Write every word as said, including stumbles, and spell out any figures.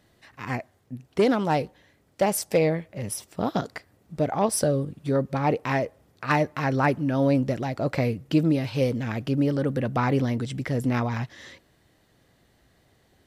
I then I'm like, that's fair as fuck. But also your body, I, I, I like knowing that, like, okay, give me a head nod, give me a little bit of body language, because now I